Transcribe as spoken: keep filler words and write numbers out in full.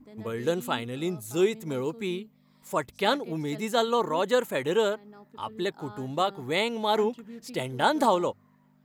Wimbledon फायनलींत जैत मेळोवपी फटक्यान उमेदी जाल्लो रॉजर फेडरर आपल्या कुटुंबाक वेंग मारूंक स्टँडांत धांवलो.